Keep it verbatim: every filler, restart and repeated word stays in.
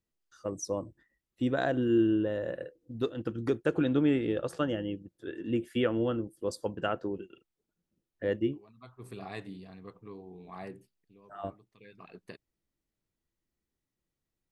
خلصان. في بقى ال دو... انت بتج- بتاكل اندومي اصلا يعني بت... ليك فيه عموما في الوصفات بتاعته والحاجات دي؟ هو انا باكله في العادي، يعني باكله عادي اللي هو اه. باكله بالطريقه التقليديه.